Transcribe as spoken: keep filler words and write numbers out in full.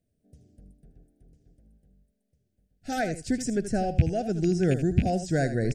Hi, it's Trixie Mattel, beloved loser of RuPaul's Drag Race.